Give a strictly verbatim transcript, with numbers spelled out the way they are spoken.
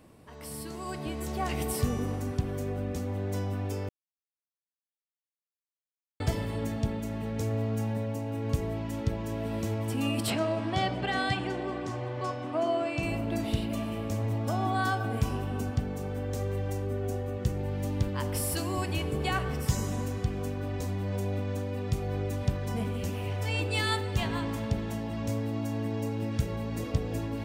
Ak súdiť ťa chcú, tí, čo neprajú pokoj v duši hlavy. Ak súdiť ťa chcú, nech vinia mňa.